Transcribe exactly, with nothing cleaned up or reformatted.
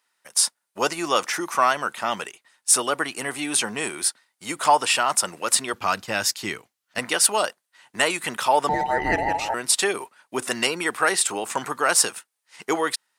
Whether you love true crime or comedy, celebrity interviews or news, you call the shots on what's in your podcast queue. And guess what? Now you can call them your insurance too with the Name Your Price tool from Progressive. It works